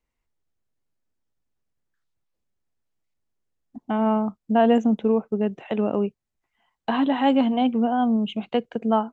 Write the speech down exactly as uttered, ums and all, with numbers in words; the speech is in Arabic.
اه لا، لازم تروح بجد، حلوة قوي. احلى حاجة هناك بقى مش محتاج تطلع